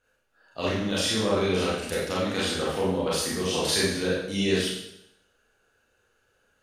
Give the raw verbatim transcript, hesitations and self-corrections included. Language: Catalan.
Eliminació de barreres arquitectòniques i reforma vestidors al centre i és